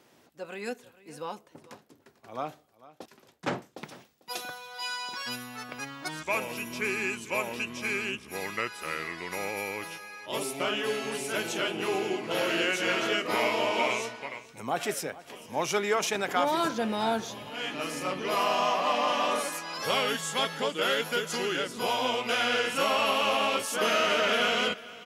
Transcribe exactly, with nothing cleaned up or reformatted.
Dobro jutro, izvolite. Hvala. Zvončići, zvončići, zvone celu noć. Ostaju u sećanju moje neže proć. Domaćice, može li još jedna kafica? Može, može. Da sam glas, da ih svako dete čuje zvone za sve.